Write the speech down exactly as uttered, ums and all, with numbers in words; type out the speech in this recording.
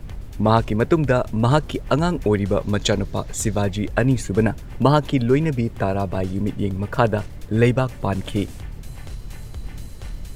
ꯃꯍꯥꯛꯀꯤ ꯃꯇꯨꯡꯗ ꯃꯍꯥꯛꯀꯤ ꯑꯉꯥꯡ ꯑꯣꯏꯔꯤꯕ ꯃꯆꯥꯅꯨꯄꯥ ꯁꯤꯚꯥꯖꯤ ꯑꯅꯤꯁꯨꯕꯅ ꯃꯍꯥꯛꯀꯤ ꯂꯣꯏꯅꯕꯤ ꯇꯥꯔꯥꯕꯥꯏꯒꯤ ꯃꯤꯠꯌꯦꯡ ꯃꯈꯥꯗ ꯂꯩꯕꯥꯛ ꯄꯥꯟꯈꯤ꯫